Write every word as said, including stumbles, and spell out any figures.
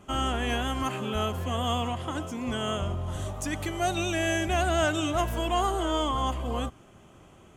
يا محلى فرحتنا تكمل لنا الأفراح.